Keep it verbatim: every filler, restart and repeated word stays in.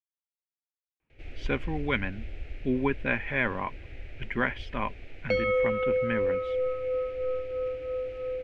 Several women, all with their hair up, are dressed up and in front of mirrors.